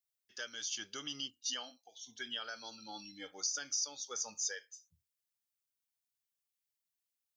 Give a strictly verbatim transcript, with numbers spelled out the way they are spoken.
est à Monsieur Dominique Tian pour soutenir l'amendement numéro cinq cent soixante-sept.